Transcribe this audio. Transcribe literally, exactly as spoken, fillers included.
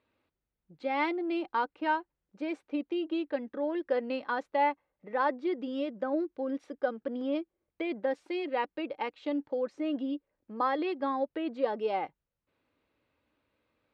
जैन ने आखेआ जे स्थिति गी कंट्रोल करने आस्तै राज्य दियें द'ऊं पुलस कंपनियें ते दस्सें रैपिड एक्शन फोर्सें गी मालेगाँव भेजेआ गेआ ऐ।